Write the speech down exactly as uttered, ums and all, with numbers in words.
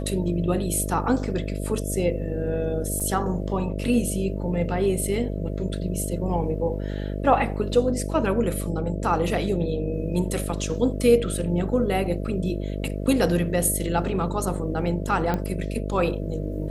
individualista, anche perché forse eh, siamo un po' in crisi come paese dal punto di vista economico, però ecco il gioco di squadra quello è fondamentale, cioè io mi, mi interfaccio con te, tu sei il mio collega e quindi eh, quella dovrebbe essere la prima cosa fondamentale, anche perché poi nel,